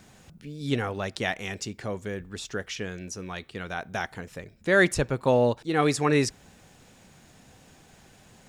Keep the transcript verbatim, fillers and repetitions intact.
you know, like, yeah, anti-COVID restrictions and like, you know, that, that kind of thing. Very typical. You know, he's one of these